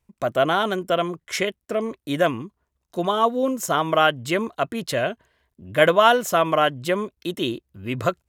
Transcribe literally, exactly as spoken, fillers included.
पतनानन्तरं क्षेत्रम् इदं कुमावून् साम्राज्यम् अपि च गढ़वाल् साम्राज्यम् इति विभक्तम्।